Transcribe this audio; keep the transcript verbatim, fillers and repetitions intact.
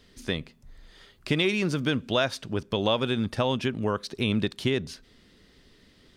think. Canadians have been blessed with beloved and intelligent works aimed at kids.